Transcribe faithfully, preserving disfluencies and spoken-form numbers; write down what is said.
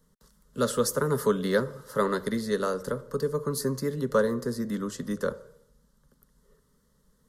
La sua strana follia, fra una crisi e l'altra, poteva consentirgli parentesi di lucidità.